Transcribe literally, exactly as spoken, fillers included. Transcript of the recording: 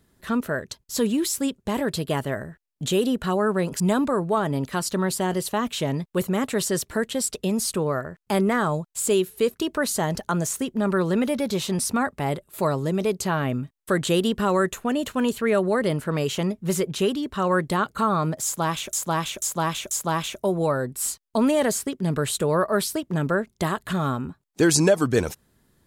comfort, so you sleep better together. J D Power ranks number one in customer satisfaction with mattresses purchased in-store. And now, save fifty percent on the Sleep Number Limited Edition Smart Bed for a limited time. For J D Power twenty twenty-three award information, visit jdpower.com slash slash slash slash awards. Only at a Sleep Number store or sleep number dot com. There's never been a